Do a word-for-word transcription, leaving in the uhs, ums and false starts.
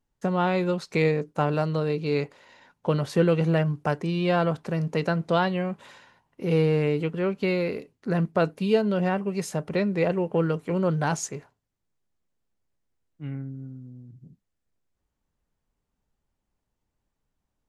Sam Idles, que está hablando de que conoció lo que es la empatía a los treinta y tantos años. Eh, yo creo que la empatía no es algo que se aprende, es algo con lo que uno nace. Mm,